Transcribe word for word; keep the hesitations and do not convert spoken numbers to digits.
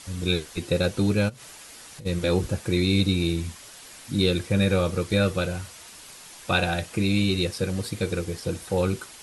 de la literatura. Eh, me gusta escribir y, y el género apropiado para, para escribir y hacer música creo que es el folk.